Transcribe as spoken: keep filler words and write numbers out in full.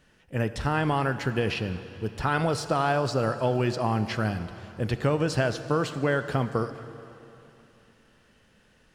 In a time-honored tradition, with timeless styles that are always on trend, and Tecovas has first wear comfort